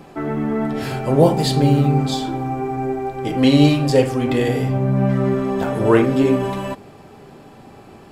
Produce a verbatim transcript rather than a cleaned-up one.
And what this means, it means every day, that ringing